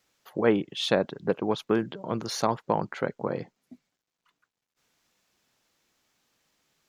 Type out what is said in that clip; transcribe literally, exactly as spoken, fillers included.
Way said that it was built on the southbound trackway.